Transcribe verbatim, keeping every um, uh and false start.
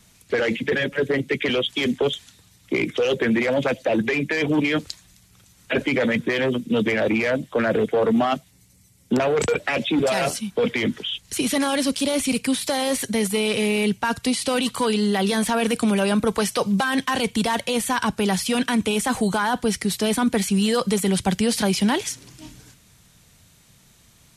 pero hay que tener presente que los tiempos, que solo tendríamos hasta el veinte de junio, prácticamente nos, nos dejarían con la reforma laboral archivada claro, sí. por tiempos. Sí, senador, eso quiere decir que ustedes desde el Pacto Histórico y la Alianza Verde, como lo habían propuesto, van a retirar esa apelación ante esa jugada pues que ustedes han percibido desde los partidos tradicionales.